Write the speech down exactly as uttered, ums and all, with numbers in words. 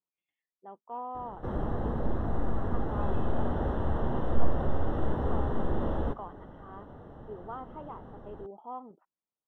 แล้วก็ก่อนนะคะหรือว่าถ้าอยากจะไปดูห้อง